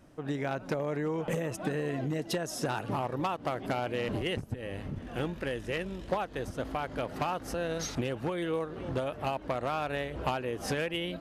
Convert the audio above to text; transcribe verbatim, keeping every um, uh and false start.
Obligatoriu este necesar. Armata care este în prezent poate să facă față nevoilor de apărare ale țării.